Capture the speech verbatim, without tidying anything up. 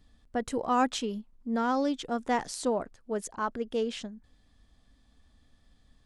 But to Archie, knowledge of that sort was obligation.